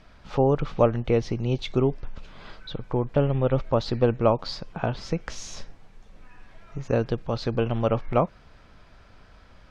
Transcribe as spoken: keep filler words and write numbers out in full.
four volunteers in each group. So total number of possible blocks are six. These are the possible number of blocks.